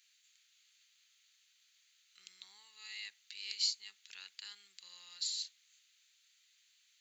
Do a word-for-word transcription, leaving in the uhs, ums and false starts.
Новая песня про Донбасс.